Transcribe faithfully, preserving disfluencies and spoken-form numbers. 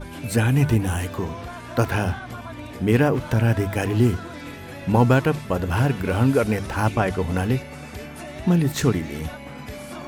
जाने दिन आएको तथा मेरा उत्तराधिकारीले मबाट पदभार ग्रहण गर्ने थाहा पाएको हुनाले मैले छोडिदिएँ।